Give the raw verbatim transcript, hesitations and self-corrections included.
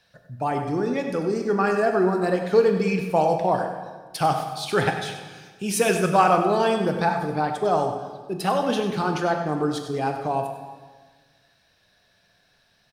By doing it, the league reminded everyone that it could indeed fall apart. Tough stretch. He says the bottom line the for the Pac twelve, the television contract numbers Kliavkoff